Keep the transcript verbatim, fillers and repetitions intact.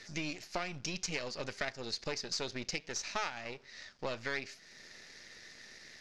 the fine details of the fractal displacement. So as we take this high, we'll have very